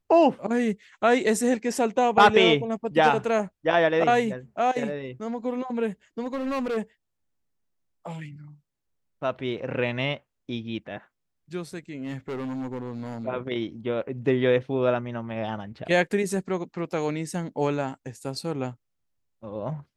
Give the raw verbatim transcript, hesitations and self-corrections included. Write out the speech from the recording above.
¡Uf! Ay, ay, ese es el que saltaba y le daba con Papi, las patitas ya, atrás. ya, ya le di, Ay, ya, ya le ay, di. no me acuerdo el nombre, no me acuerdo el nombre. Ay, no. Papi, René Higuita. Yo sé quién es, pero no me acuerdo el nombre. Papi, yo de, yo de fútbol a mí no me ganan, ¿Qué chavo. actrices pro- protagonizan Hola, ¿estás sola? Oh.